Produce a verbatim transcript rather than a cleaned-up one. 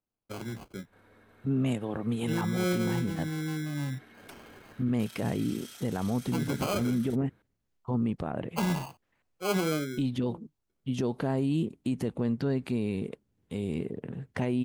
Perdiste. Me dormí en la moto, imagínate. Me caí de la moto y mi papá también, yo me con mi padre. Y yo, y yo caí y te cuento de que eh, caí